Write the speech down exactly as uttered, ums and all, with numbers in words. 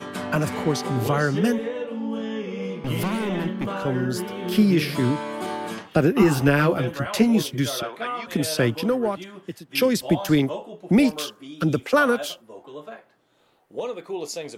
And of course, environment, environment becomes the key issue that it is now and continues to do so. And you can say, do you know what? It's a choice between meat and the planet. One of the coolest things